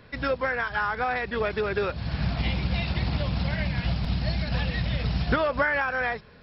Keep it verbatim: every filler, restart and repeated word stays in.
Do a burnout now. Go ahead, do it, do it, do it. Do a burnout on that.